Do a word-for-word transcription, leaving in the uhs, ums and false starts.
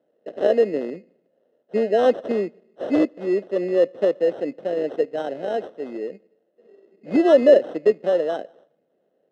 the enemy, who wants to keep you from your purpose and plans that God has for you, you will miss a big part of that.